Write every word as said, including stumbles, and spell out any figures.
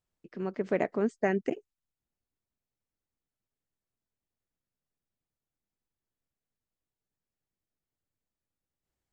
y como que fuera constante.